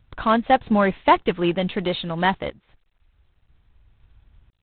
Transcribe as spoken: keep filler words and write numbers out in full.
concepts more effectively than traditional methods.